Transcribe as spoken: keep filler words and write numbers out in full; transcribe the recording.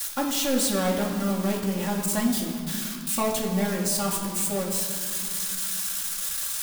I'm sure, sir, I don't know rightly how to thank you, faltered Mary softly forth.